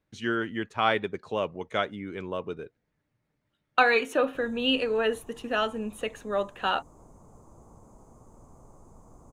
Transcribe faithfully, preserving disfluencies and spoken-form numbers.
your your tie to the club? What got you in love with it? All right, so for me, it was the two thousand six World Cup.